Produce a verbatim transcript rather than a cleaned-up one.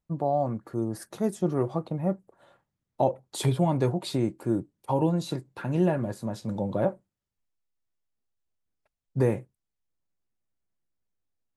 한번 그 스케줄을 확인해 어 죄송한데 혹시 그 결혼식 당일날 말씀하시는 건가요? 네.